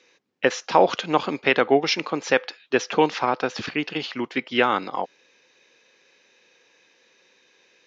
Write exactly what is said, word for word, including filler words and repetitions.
Es taucht noch im pädagogischen Konzept des Turnvaters Friedrich Ludwig Jahn auf.